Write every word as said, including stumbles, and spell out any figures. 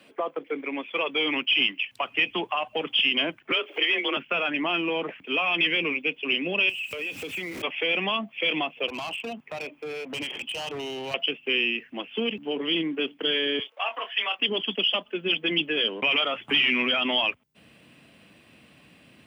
Plată pentru măsura doi unu cinci. Pachetul A porcine, plăți privind bunăstarea animalelor la nivelul județului Mureș. Este o singură fermă, ferma Sărmașu, care este beneficiarul acestei măsuri. Vorbim despre aproximativ o sută șaptezeci de mii de euro, valoarea sprijinului anual.